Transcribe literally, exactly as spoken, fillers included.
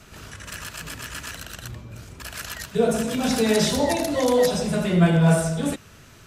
では続きまして正面の写真撮影に参ります。